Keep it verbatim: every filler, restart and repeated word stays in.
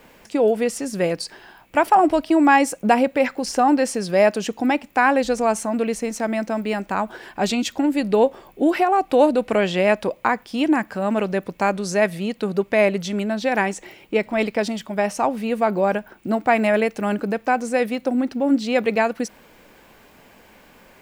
que houve esses vetos. Para falar um pouquinho mais da repercussão desses vetos, de como é que está a legislação do licenciamento ambiental, a gente convidou o relator do projeto aqui na Câmara, o deputado Zé Vitor, do P L de Minas Gerais, e é com ele que a gente conversa ao vivo agora no painel eletrônico. Deputado Zé Vitor, muito bom dia, obrigado por